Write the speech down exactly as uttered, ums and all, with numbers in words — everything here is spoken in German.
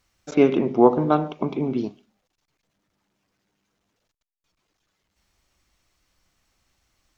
fehlt in Burgenland und in Wien.